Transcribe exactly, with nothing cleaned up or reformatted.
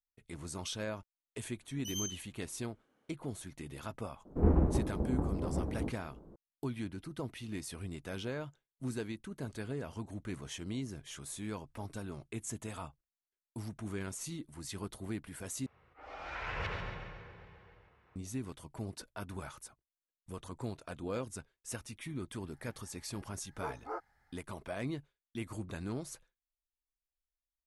et vos enchères, effectuez des modifications et consultez des rapports. C'est un peu comme dans un placard. Au lieu de tout empiler sur une étagère, vous avez tout intérêt à regrouper vos chemises, chaussures, pantalons, et cetera. Vous pouvez ainsi vous y retrouver plus facilement. Organisez votre compte AdWords. Votre compte AdWords s'articule autour de quatre sections principales. Les campagnes, les groupes d'annonces,